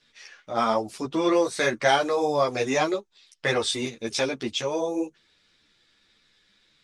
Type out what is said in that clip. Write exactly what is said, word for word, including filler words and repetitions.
A un futuro cercano a mediano, pero sí, échale pichón.